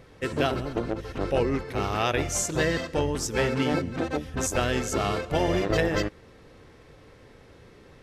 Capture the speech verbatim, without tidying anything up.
Da Polkaris lepo zveni, zdaj zapojte.